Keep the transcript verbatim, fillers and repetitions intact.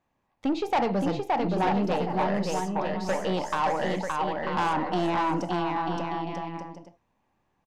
I think she said it was a, she said it was one day course, one day for eight hours, eight hours. Um, and, and, and, and, and